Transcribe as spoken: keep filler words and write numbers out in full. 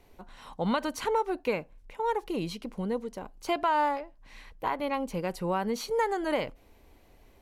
엄마도 참아볼게. 평화롭게 이 시기 보내보자. 제발. 딸이랑 제가 좋아하는 신나는 노래